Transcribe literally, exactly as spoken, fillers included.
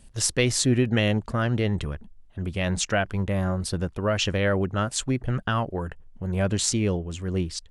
The space-suited man climbed into it and began strapping down so that the rush of air would not sweep him outward when the other seal was released.